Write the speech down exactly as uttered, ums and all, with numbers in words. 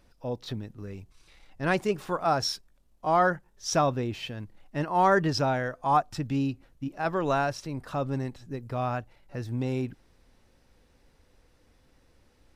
ultimately. And I think for us, our salvation and our desire ought to be the everlasting covenant that God has made